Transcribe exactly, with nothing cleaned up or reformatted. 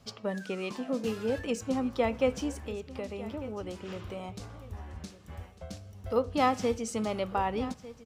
Paste बन के ready हो गई है। तो इसमें हम क्या क्या चीज़ ऐड करेंगे वो देख लेते हैं। तो प्याज है जिसे मैंने बारीक